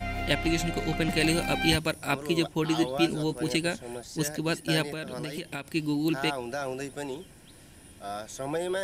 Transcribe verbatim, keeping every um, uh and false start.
Application को open कर लेगा। अब यहाँ पर आपकी जो फोर डिजिट पिन वो पूछेगा। उसके बाद यहाँ पर देखिए आपकी गूगल पे